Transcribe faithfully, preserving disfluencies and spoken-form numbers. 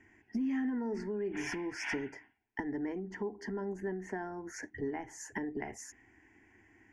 The animals were exhausted, and the men talked amongst themselves less and less.